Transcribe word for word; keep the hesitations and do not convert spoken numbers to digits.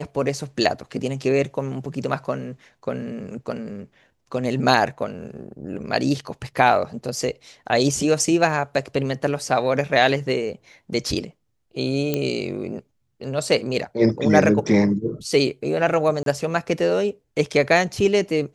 por esos platos que tienen que ver con un poquito más con, con, con, con el mar, con mariscos, pescados. Entonces, ahí sí o sí vas a pa- experimentar los sabores reales de, de Chile. Y no sé, mira, una, Entiendo, reco- entiendo. sí, y una recomendación más que te doy es que acá en Chile te